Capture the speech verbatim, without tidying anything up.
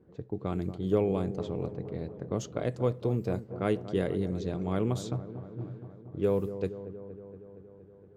se kukainenkin jollain tasolla tekee, että koska et voi tuntea kaikkia ihmisiä maailmassa, joudutte